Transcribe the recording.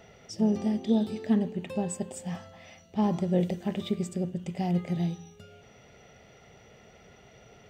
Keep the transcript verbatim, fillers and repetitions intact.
සොල්දාදුවාගේ කන පිටුපසට සහ පාදවලට කටු චිකිත්සක ප්‍රතිකාර කරයි.